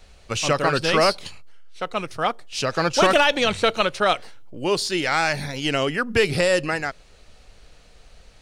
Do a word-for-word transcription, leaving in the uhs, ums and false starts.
But Shuck on, on a truck. Shuck on a truck? Shuck on a truck. When can I be on Shuck on a truck? We'll see. I, you know, your big head might not.